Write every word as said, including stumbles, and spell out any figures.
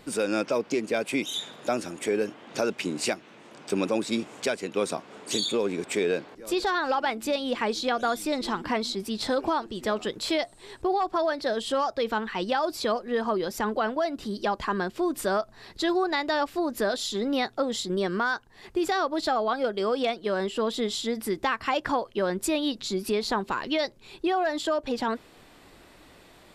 者呢到店家去当场确认它的品相。 什么东西，价钱多少，先做一个确认。机车行老板建议还是要到现场看实际车况比较准确。不过po文者说，对方还要求日后有相关问题要他们负责。直呼难道要负责十年、二十年吗？底下有不少网友留言，有人说是狮子大开口，有人建议直接上法院，也有人说赔偿。